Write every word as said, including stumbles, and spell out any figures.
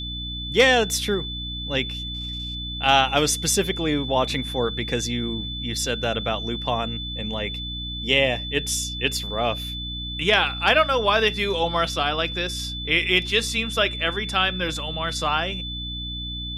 Yeah, that's true. Like, uh, I was specifically watching for it because you you said that about Lupin, and like, yeah, it's it's rough. Yeah, I don't know why they do Omar Sy like this. It, it just seems like every time there's Omar Sy,